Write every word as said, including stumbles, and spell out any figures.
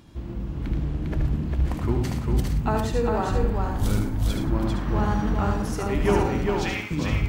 Cool, cool. O two one. O two one. One O six.